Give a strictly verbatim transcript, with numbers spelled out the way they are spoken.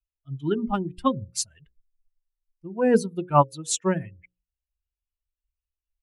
And Limpang Tung said, "The ways of the gods are strange.